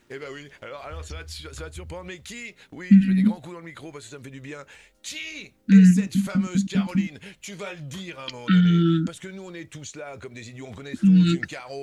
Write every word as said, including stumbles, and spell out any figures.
Eh ben oui, alors, alors ça, va te, ça va te surprendre, mais qui? Oui, je fais des grands coups dans le micro parce que ça me fait du bien. Qui est cette fameuse Caroline? Tu vas le dire à un moment donné, parce que nous on est tous là comme des idiots, on connaît tous une Caro.